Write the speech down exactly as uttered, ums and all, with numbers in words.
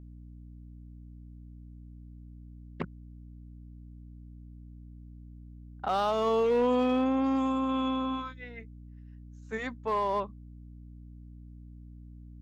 ¡Ay! Sí, po.